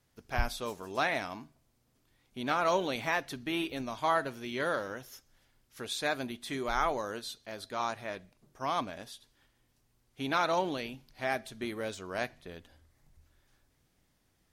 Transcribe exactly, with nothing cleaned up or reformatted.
the Passover lamb, he not only had to be in the heart of the earth for seventy-two hours as God had promised, he not only had to be resurrected,